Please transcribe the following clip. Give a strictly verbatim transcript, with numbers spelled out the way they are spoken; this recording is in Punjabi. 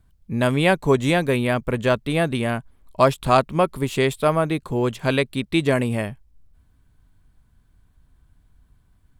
ਨਵੀਆਂ ਖੋਜੀਆਂ ਗਈਆਂ ਪ੍ਰਜਾਤੀਆਂ ਦੀਆਂ ਔਸ਼ਧਾਤਮਕ ਵਿਸ਼ੇਸ਼ਤਾਵਾਂ ਦੀ ਖੋਜ ਹਾਲੇ ਕੀਤੀ ਜਾਣੀ ਹੈ।